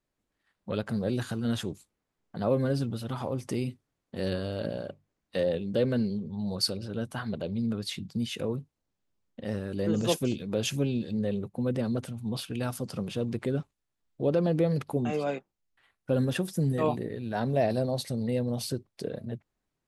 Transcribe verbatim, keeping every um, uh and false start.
ولكن ايه اللي خلاني اشوف؟ انا اول ما نزل بصراحه قلت ايه، آه آه دايما مسلسلات احمد امين ما بتشدنيش قوي. آه لان بشوف بالظبط. ال... بشوف ال... ان الكوميديا عامه في مصر ليها فتره مش قد كده. هو دايما بيعمل ايوه كوميدي. ايوه. فلما شفت ان ال- اه اللي عامله اعلان اصلا ان هي منصه نت